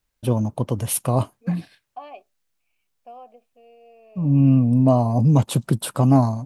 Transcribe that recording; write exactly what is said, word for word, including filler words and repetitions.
上のことですか？はい。そうです。うん、まあ、マチュピチュかな。